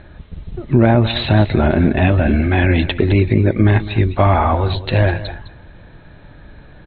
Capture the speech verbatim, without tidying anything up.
Ralph Sadler and Ellen married believing that Matthew Barr was dead.